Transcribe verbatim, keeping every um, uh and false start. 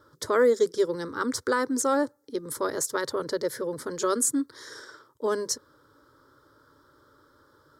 Tory-Regierung im Amt bleiben soll, eben vorerst weiter unter der Führung von Johnson. Und